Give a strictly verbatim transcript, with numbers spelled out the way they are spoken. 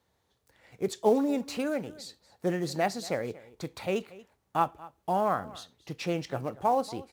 It's only in tyrannies that it is necessary to take up arms to change government policy.